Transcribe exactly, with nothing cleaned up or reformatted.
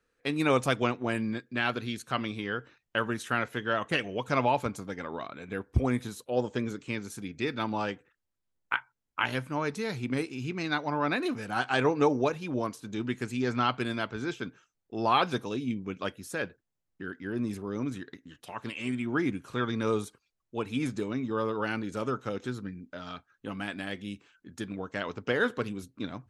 And, you know, it's like when, when now that he's coming here, everybody's trying to figure out, okay, well, what kind of offense are they going to run? And they're pointing to all the things that Kansas City did. And I'm like, I, I have no idea. He may he may not want to run any of it. I, I don't know what he wants to do because he has not been in that position. Logically, you would, like you said, you're you're in these rooms, you're you're talking to Andy Reid, who clearly knows what he's doing. You're around these other coaches. I mean, uh, you know, Matt Nagy, it didn't work out with the Bears, but he was, you know,